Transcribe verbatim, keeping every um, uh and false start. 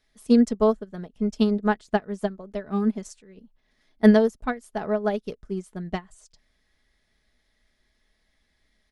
It seemed to both of them it contained much that resembled their own history, and those parts that were like it pleased them best.